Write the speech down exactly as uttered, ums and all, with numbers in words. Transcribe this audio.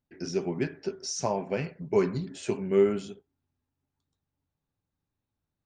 zéro huit cent vingt Bogny-sur-Meuse